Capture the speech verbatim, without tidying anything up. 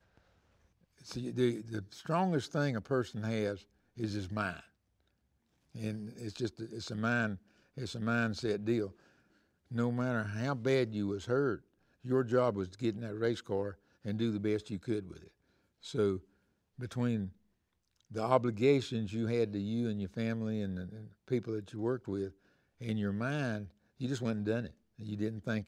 See, the, the strongest thing a person has is his mind. And it's just, it's a mind, it's a mindset deal. No matter how bad you was hurt, your job was to get in that race car and do the best you could with it. So between the obligations you had to you and your family and the, and the people that you worked with, in your mind, you just went and done it. You didn't think